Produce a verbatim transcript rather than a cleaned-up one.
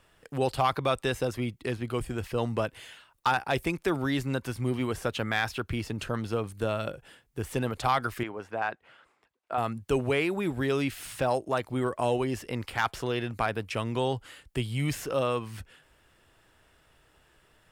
we'll talk about this as we as we go through the film, but I, I think the reason that this movie was such a masterpiece in terms of the the cinematography was that Um, the way we really felt like we were always encapsulated by the jungle, the use of